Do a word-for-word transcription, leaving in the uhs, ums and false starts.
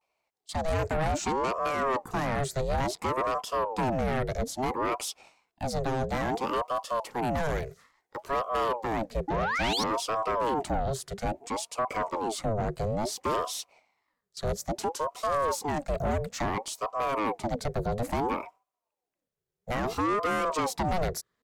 So the operation now requires the U S government keep download its networks as it all down to A P T twenty-nine, a point made by people with drivers and domain tools to take just two companies who work in this space. So it's the T T Ps, not the org charts, that matter to the typical defender. Now hold on just a minute.